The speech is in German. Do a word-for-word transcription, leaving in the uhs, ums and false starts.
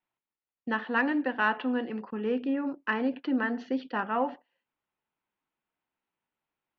Nach langen Beratungen im Kollegium einigte man sich darauf,